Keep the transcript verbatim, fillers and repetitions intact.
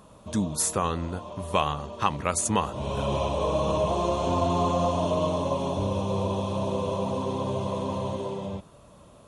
دوستان و همرسمان.